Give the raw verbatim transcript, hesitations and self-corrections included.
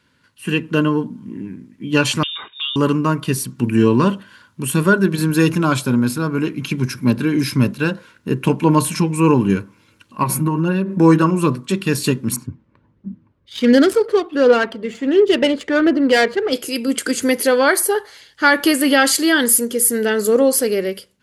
Sürekli hani o yaşlarından kesip buluyorlar. Bu sefer de bizim zeytin ağaçları mesela böyle iki buçuk metre, üç metre e, toplaması çok zor oluyor. Aslında onları hep boydan uzadıkça kesecekmişsin. Şimdi nasıl topluyorlar ki düşününce ben hiç görmedim gerçi ama iki buçuk üç metre varsa herkes de yaşlı yani sizin kesimden zor olsa gerek.